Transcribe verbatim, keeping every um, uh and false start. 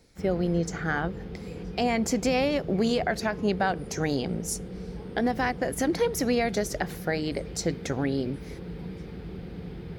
feel we need to have. And today we are talking about dreams and the fact that sometimes we are just afraid to dream.